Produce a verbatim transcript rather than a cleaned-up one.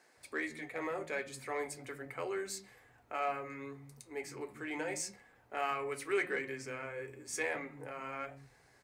Sprays can come out. I just throw in some different colors. Um, makes it look pretty nice. Uh, what's really great is uh, Sam uh,